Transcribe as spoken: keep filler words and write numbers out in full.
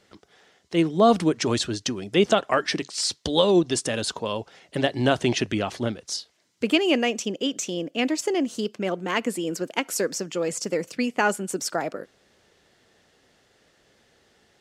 They loved what Joyce was doing. They thought art should explode the status quo and that nothing should be off limits. Beginning in nineteen eighteen, Anderson and Heap mailed magazines with excerpts of Joyce to their three thousand subscribers.